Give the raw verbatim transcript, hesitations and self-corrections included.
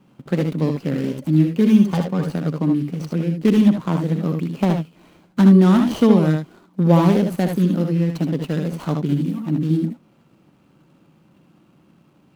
predictable periods, and you're getting type four cervical mucus, or you're getting a positive O P K, I'm not sure why obsessing over your temperature is helping you. I'm being